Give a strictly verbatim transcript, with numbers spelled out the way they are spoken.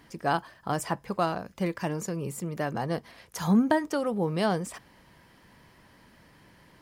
가 사표가 될 가능성이 있습니다만은 전반적으로 보면